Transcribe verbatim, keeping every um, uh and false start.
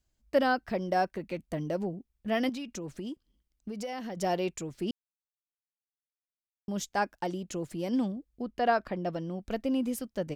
Uttarakhand cricket ತಂಡವು Ranji trophy, Vijay Hazare trophy, Mushtaq Ali ಟ್ರೋಫಿಯನ್ನು ಉತ್ತರಾಖಂಡವನ್ನು ಪ್ರತಿನಿಧಿಸುತ್ತದೆ.